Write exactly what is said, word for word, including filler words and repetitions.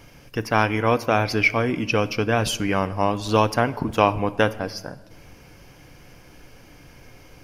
که تغییرات و ارزش‌های ایجاد شده از سوی آنها ذاتاً کوتاه مدت هستند.